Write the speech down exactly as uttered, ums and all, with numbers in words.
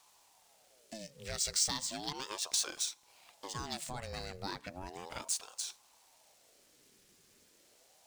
Your success, your limit of success is only forty million black and white. That's nuts.